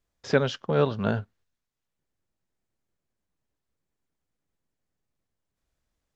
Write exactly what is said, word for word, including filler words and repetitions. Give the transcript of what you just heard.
cenas com eles, né?